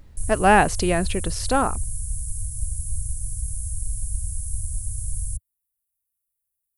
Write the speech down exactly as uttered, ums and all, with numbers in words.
At last he asked her to stop.